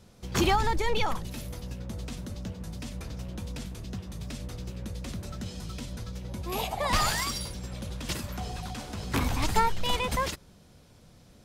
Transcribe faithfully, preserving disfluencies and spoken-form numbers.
治療の準備を。戦っている時